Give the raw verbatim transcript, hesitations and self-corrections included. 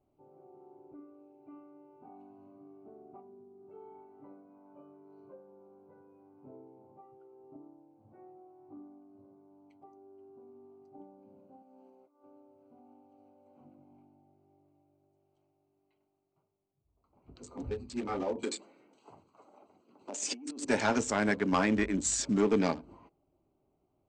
Das Konferenzthema lautet, was Jesus der Herr seiner Gemeinde in Smyrna